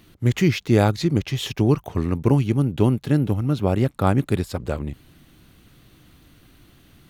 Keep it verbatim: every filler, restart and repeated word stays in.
مےٚ چھ اشتعیاق ز مےٚ چھ سٹور کُھلنہٕ برٛونٛہہ یمن دۄن ترٛین دۄہن منٛز واریاہ کامہِ کٔرتھ سپداونہِ۔